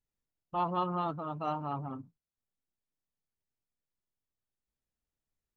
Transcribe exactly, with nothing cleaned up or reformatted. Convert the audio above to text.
हाँ हाँ हाँ हाँ हाँ हाँ हाँ।